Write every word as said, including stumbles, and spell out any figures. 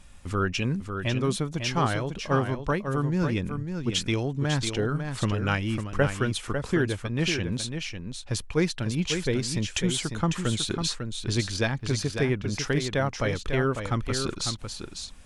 virgin, virgin, and those of the child of the are of a bright vermilion, vermilion, which the Old Master, master from a naive from a preference naive for preference clear definitions, definitions, has placed on has each placed face on each in two circumferences, circumferences, as exact as, as if they had been traced out by a pair of compasses.